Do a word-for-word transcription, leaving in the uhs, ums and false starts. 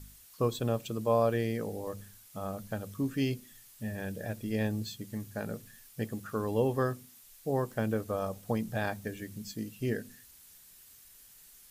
close enough to the body or uh, kind of poofy, and at the ends you can kind of make them curl over or kind of uh, point back, as you can see here.